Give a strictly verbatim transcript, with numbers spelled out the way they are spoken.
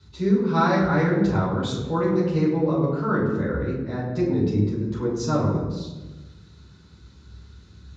Two high iron towers supporting the cable of a current ferry add dignity to the twin settlements.